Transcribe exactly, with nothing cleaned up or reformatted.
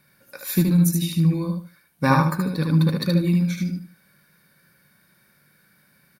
finden sich nur Werke der unteritalienischen